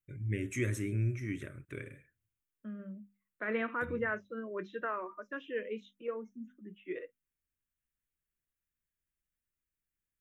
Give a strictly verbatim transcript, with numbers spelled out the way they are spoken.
美剧还是英剧这样，对。嗯，白莲花度假村我知道，好像是 H B O 新出的剧。